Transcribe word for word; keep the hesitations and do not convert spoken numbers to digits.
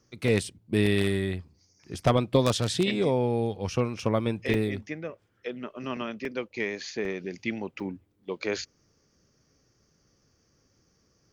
¿Qué es? Eh, ¿Estaban todas así o, o son solamente...? Eh, entiendo, eh, no, no, no, entiendo que es eh, del Team Motul, lo que es